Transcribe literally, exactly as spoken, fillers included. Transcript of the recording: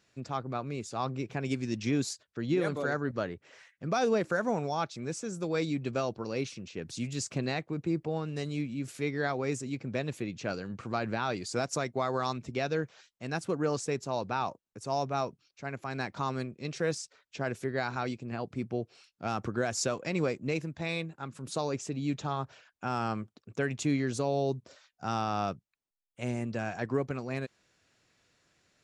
and talk about me. So I'll get, kind of give you the juice for you yeah, and buddy. for everybody. And by the way, for everyone watching, this is the way you develop relationships. You just connect with people, and then you you figure out ways that you can benefit each other and provide value. So that's like why we're on together. And that's what real estate's all about. It's all about trying to find that common interest, try to figure out how you can help people uh, progress. So anyway, Nathan Payne, I'm from Salt Lake City, Utah. Um, I'm thirty-two years old. Uh, and uh, I grew up in Atlanta.